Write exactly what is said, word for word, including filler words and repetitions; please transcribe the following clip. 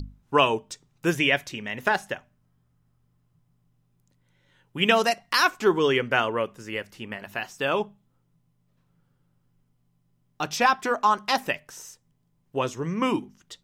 wrote the Z F T Manifesto. We know that after William Bell wrote the Z F T Manifesto, a chapter on ethics was removed